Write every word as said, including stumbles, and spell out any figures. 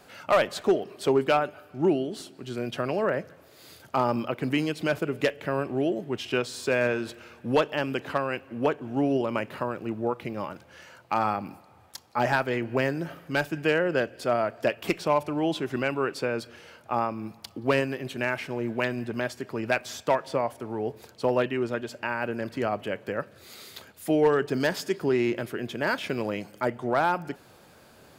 All right, it's cool. So we've got rules, which is an internal array. Um, a convenience method of getCurrentRule, which just says what am the current, what rule am I currently working on. Um, I have a when method there that uh, that kicks off the rule. So if you remember, it says um, when internationally, when domestically. That starts off the rule. So all I do is I just add an empty object there. For domestically and for internationally, I grab the